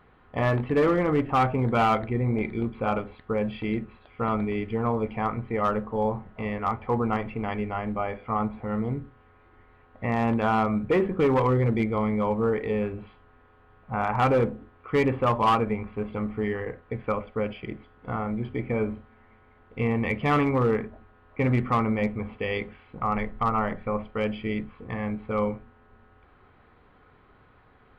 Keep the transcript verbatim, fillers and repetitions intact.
And today we're going to be talking about getting the oops out of spreadsheets from the Journal of Accountancy article in October nineteen ninety-nine by Franz Herrmann. And um, basically what we're going to be going over is uh, how to create a self-auditing system for your Excel spreadsheets. Um, just because in accounting we're going to be prone to make mistakes on, it, on our Excel spreadsheets, and so